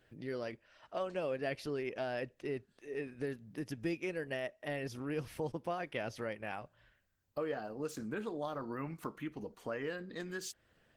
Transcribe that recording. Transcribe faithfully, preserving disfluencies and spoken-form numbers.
You're like, oh no, it actually, uh, it, it, it it's a big internet and it's real full of podcasts right now. Oh yeah, listen, there's a lot of room for people to play in in this